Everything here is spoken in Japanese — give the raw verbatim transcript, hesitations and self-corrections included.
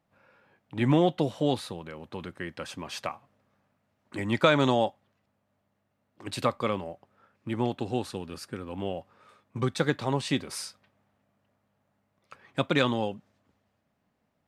リモート放送でお届けいたしました。にかいめの自宅からのリモート放送ですけれども、ぶっちゃけ楽しいです。やっぱりあの